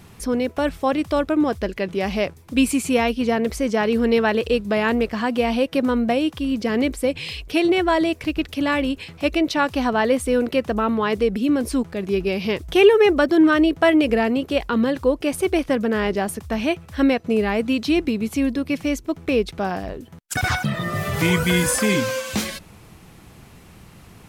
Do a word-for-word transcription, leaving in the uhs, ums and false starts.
होने पर फौरी तौर पर मुअत्तल कर दिया है। बीसीसीआई की जानिब से जारी होने वाले एक बयान में कहा गया है कि मुंबई की जानिब से खेलने वाले क्रिकेट खिलाड़ी हिकिनशॉ के हवाले से उनके तमाम मुआहदे भी मनसूख कर दिए गए हैं। खेलों में बदउनवानी पर निगरानी के अमल को कैसे बेहतर बनाया जा सकता है, हमें अपनी राय दीजिए बीबीसी उर्दू के फेसबुक पेज पर। बीबीसी